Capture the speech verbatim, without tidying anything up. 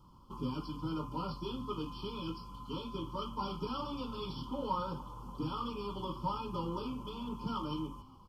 Cats are trying to bust in for the chance. Yanked in front by Downing, and they score. Downing able to find the late man coming.